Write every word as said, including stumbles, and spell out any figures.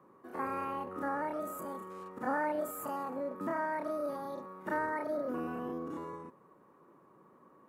five, forty-six, forty-seven, forty-eight, forty-nine.